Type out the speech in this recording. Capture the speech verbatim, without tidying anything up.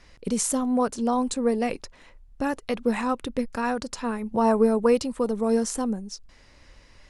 It is somewhat long to relate, but it will help to beguile the time while we are waiting for the royal summons.